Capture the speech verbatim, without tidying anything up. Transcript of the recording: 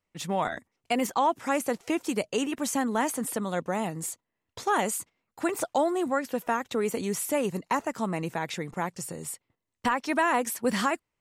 more. And is all priced at fifty to eighty percent less than similar brands. Plus, Quince only works with factories that use safe and ethical manufacturing practices. Pack your bags with high